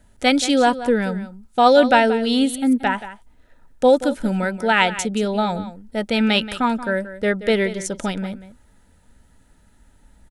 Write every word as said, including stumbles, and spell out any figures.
Then she left the room, followed by Louise and Beth, both of whom were glad to be alone, that they might conquer their bitter disappointment.